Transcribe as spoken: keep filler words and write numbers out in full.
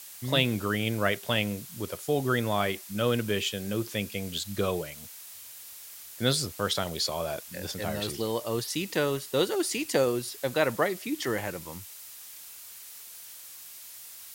playing green, right? Playing with a full green light, no inhibition, no thinking, just going. And this is the first time we saw that this entire and those season. Little Ositos, those Ositos have got a bright future ahead of them.